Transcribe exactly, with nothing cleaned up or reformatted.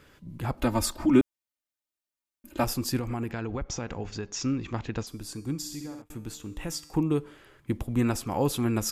hab da was Cooles. Lass uns hier doch mal eine geile Website aufsetzen. Ich mache dir das ein bisschen günstiger. Dafür bist du ein Testkunde. Wir probieren das mal aus. Und wenn das